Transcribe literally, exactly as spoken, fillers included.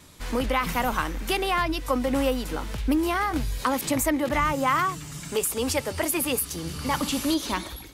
Můj brácha Rohan geniálně kombinuje jídlo. Mňam, ale v čem jsem dobrá já? Myslím, že to brzy zjistím. Naučit míchat.